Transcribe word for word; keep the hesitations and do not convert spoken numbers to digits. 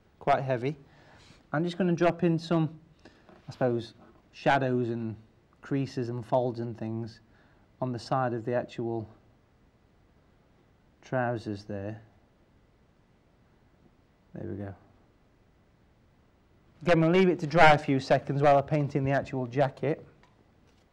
quite heavy. I'm just going to drop in some, I suppose, shadows and creases and folds and things on the side of the actual trousers there. There we go. Again, I'm going to leave it to dry a few seconds while I'm painting the actual jacket.